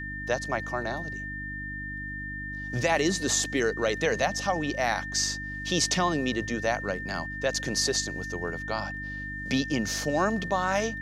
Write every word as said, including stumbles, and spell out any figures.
That's my carnality. That is the Spirit right there. That's how he acts. He's telling me to do that right now. That's consistent with the Word of God. Be informed by